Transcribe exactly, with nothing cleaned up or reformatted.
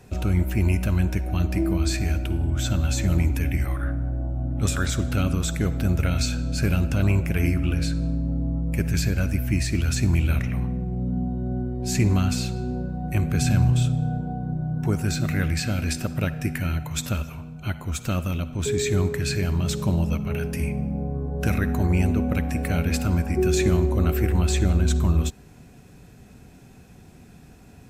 infinitamente cuántico hacia tu sanación interior. Los resultados que obtendrás serán tan increíbles que te será difícil asimilarlo. Sin más, empecemos. Puedes realizar esta práctica acostado, acostada a la posición que sea más cómoda para ti. Te recomiendo practicar esta meditación con afirmaciones con los